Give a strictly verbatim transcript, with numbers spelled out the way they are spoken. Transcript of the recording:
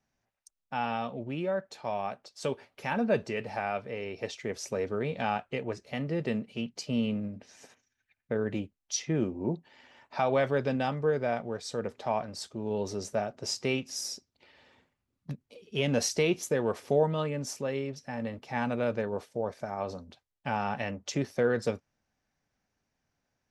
Uh, we are taught. So Canada did have a history of slavery. Uh, it was ended in eighteen thirty-two. However, the number that we're sort of taught in schools is that the states, in the states, there were four million slaves, and in Canada, there were four thousand. Uh, and two thirds of